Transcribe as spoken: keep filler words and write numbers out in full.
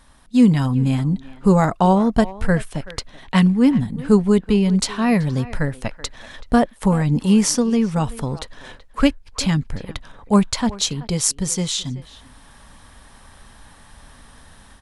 You know men who are all but perfect, and women who would be entirely perfect, but for an easily ruffled, quick-tempered, or touchy disposition.